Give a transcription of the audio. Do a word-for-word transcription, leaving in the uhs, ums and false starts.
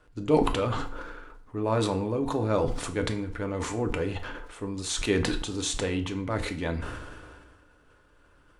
The Doctor relies on local help for getting the pianoforte from the skid to the stage and back again.